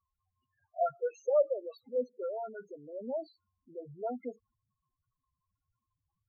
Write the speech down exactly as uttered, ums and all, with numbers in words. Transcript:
A pesar de los pies que eran los de menos, los blancos